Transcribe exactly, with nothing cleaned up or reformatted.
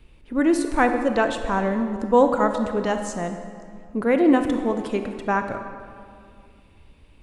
He produced a pipe of the Dutch pattern, with the bowl carved into a death's head, and great enough to hold a cake of tobacco.